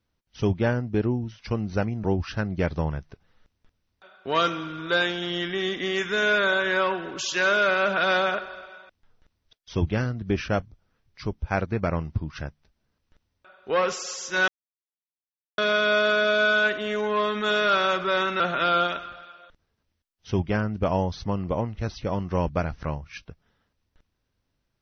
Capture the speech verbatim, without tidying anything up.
سوگند به روز چون زمین روشن گرداند. واللیل اذا یغشاها. سوگند به شب چو پرده بر آن پوشد. والسماء وما بناها. سوگند به آسمان و آن کس که آن را برافراشت.